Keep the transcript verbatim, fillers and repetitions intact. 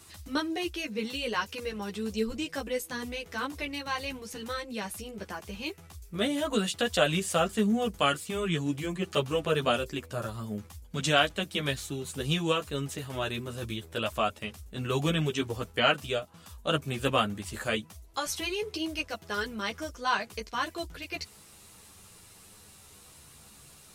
मुंबई के विल्ली इलाके में मौजूद यहूदी कब्रिस्तान में काम करने वाले मुसलमान यासीन बताते हैं, मैं यहाँ गुज़श्ता चालीस साल से हूँ और पारसियों और यहूदियों की कब्रों पर इबारत लिखता रहा हूँ। मुझे आज तक ये महसूस नहीं हुआ कि उनसे हमारे मजहबी इख्तिलाफात हैं। इन लोगों ने मुझे बहुत प्यार दिया और अपनी जबान भी सिखाई। ऑस्ट्रेलियन टीम के कप्तान माइकल क्लार्क इतवार को क्रिकेट